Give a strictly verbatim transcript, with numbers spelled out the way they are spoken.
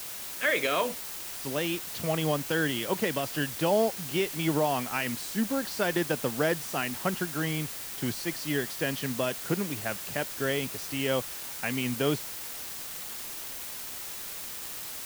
There you go. Slate twenty-one thirty. Okay, Buster, don't get me wrong. I am super excited that the Reds signed Hunter Green to a six-year extension, but couldn't we have kept Gray and Castillo? I mean, those